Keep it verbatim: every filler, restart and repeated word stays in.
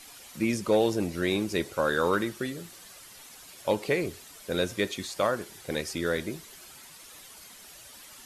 these goals and dreams a priority for you? Okay, then let's get you started. Can I see your I D?